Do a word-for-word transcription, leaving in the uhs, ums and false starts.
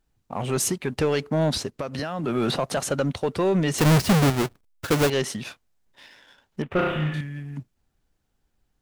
Alors je sais que théoriquement c'est pas bien de sortir sa dame trop tôt, mais c'est mon style de jeu, très agressif. Et toi tu...